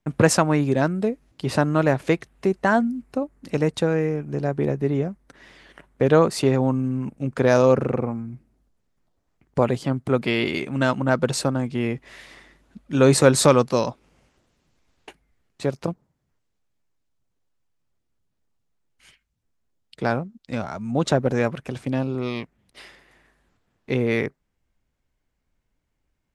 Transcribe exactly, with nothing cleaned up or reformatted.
empresa muy grande, quizás no le afecte tanto el hecho de, de la piratería, pero si es un, un creador, por ejemplo, que una, una persona que lo hizo él solo todo, ¿cierto? Claro, eh, ah, mucha pérdida porque al final, eh,